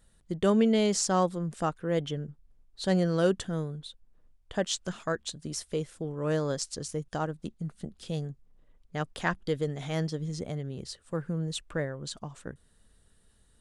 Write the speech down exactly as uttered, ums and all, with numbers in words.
The Domine Salvum Fac Regem, sung in low tones, touched the hearts of these faithful royalists as they thought of the infant king, now captive in the hands of his enemies, for whom this prayer was offered.